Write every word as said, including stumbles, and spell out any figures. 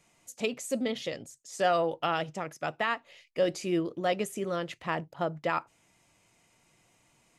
take submissions. So uh, he talks about that. Go to legacy launchpad pub dot com.